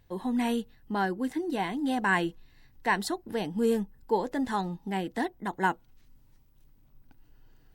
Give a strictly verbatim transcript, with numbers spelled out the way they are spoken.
Hôm nay mời quý thính giả nghe bài Cảm xúc vẹn nguyên của tinh thần ngày Tết độc lập.